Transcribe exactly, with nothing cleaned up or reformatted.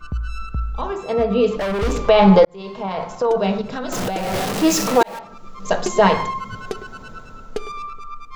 All his energy is already spent the daycare, so when he comes back, he's quite subsided.